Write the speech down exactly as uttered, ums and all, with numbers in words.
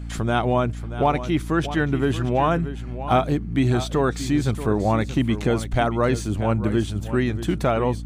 from that one. Wanakee first year in Division One. Uh, it'd be a historic season for Wanakee because Pat Rice has won Division Three and two titles.